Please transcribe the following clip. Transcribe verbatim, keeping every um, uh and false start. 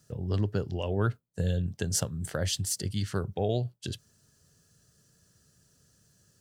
a little bit lower than than something fresh and sticky for a bowl. Just